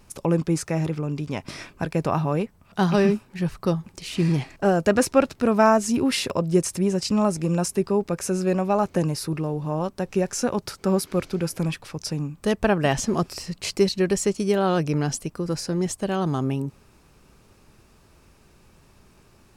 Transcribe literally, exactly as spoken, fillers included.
olympijské hry v Londýně. Markéto, ahoj. Ahoj, Žovko, těší mě. Tebe sport provází už od dětství, začínala s gymnastikou, pak se věnovala tenisu dlouho, tak jak se od toho sportu dostaneš k focení? To je pravda, já jsem od čtyř do deseti dělala gymnastiku, to se mě starala maminka.